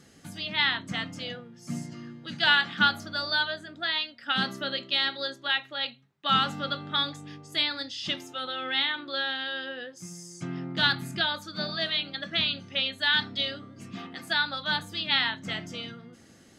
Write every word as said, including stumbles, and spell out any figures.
We have tattoos. We've got hearts for the lovers and playing cards for the gamblers, black flag bars for the punks, sailing ships for the ramblers. Got skulls for the living and the pain pays our dues. And some of us, we have tattoos.